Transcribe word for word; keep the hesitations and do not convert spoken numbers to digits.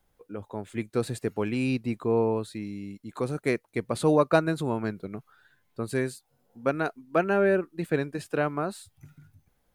los conflictos este, políticos y, y cosas que, que pasó Wakanda en su momento, ¿no? Entonces, van a, van a haber diferentes tramas